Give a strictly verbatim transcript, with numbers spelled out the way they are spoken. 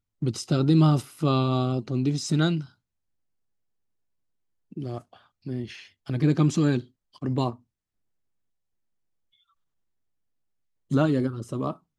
بتستخدمها في آه، تنظيف السنان؟ لا. ماشي، انا كده كام سؤال؟ اربعة. لا يا جدع، سبعة.